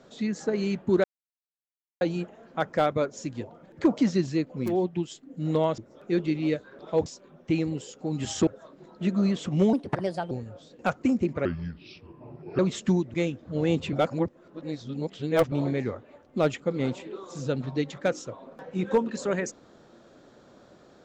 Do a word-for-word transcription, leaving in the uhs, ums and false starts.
justiça e por aí acaba seguindo. O que eu quis dizer com isso? Todos nós, eu diria, temos condições. Digo isso muito para meus alunos. Atentem para isso. Eu estudo, alguém, um ente, um é o mínimo melhor. Logicamente, precisamos de dedicação. E como que o senhor recebe?